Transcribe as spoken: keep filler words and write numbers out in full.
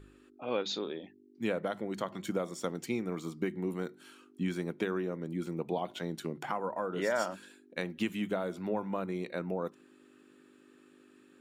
Oh, absolutely. Yeah, back when we talked in two thousand seventeen, there was this big movement using Ethereum and using the blockchain to empower artists yeah. and give you guys more money and more.